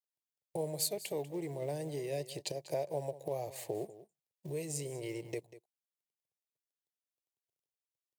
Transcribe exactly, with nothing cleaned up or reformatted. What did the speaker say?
Omusota oguli mu langi eya kitaka omukwafu gwezingiridde